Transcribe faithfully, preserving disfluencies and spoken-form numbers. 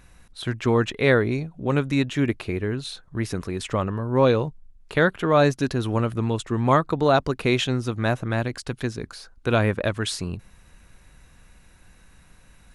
Sir George Airy, one of the adjudicators, recently Astronomer Royal, characterized it as one of the most remarkable applications of mathematics to physics that I have ever seen.